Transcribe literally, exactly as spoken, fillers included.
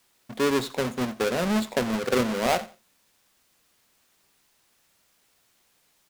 autores contemporáneos como Renoir,